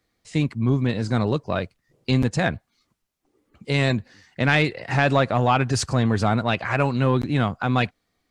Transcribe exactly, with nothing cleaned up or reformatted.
think movement is going to look like in the ten. And, and I had like a lot of disclaimers on it. Like, I don't know, you know, I'm like,